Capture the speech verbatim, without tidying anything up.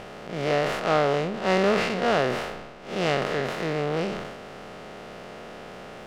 Yes, darling, I know she does, he answered soothingly.